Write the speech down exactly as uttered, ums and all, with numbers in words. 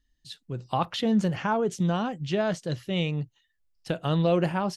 with auctions and how it's not just a thing to unload a house.